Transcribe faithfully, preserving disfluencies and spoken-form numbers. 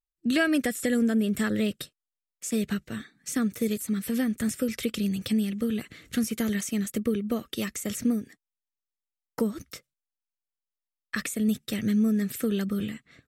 Glöm inte att ställa undan din tallrik, säger pappa, samtidigt som han förväntansfullt trycker in en kanelbulle från sitt allra senaste bullbak i Axels mun. Gott? Axel nickar med munnen full av bulle